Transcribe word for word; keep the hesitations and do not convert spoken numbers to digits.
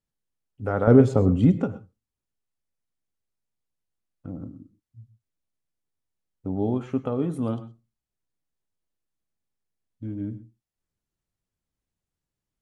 Da Arábia Saudita? Ah, eu vou chutar o Islã. Uhum.